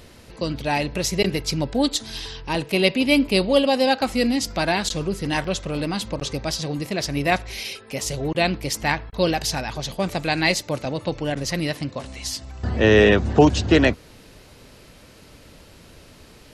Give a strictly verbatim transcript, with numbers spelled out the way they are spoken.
contra el presidente Ximo Puig, al que le piden que vuelva de vacaciones para solucionar los problemas por los que pasa, según dice la Sanidad, que aseguran que está colapsada. José Juan Zaplana es portavoz popular de Sanidad en Cortes. Eh, Puig tiene